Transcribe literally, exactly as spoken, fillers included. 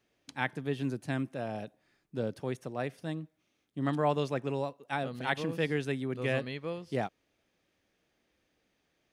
Activision's attempt at the Toys to Life thing. You remember all those like little uh, action figures that you would those get? Amiibos? Yeah.